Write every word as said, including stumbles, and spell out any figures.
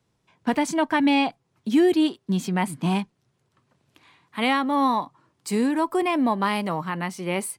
私の仮名有利にしますね。あれはもうじゅうろくねんも前のお話です。